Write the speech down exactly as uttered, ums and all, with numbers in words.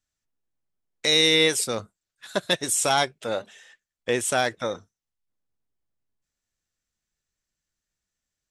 Eso, exacto, exacto.